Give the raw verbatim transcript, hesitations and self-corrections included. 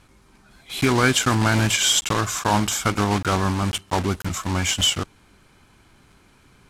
He later managed Storefront Federal Government Public Information Service.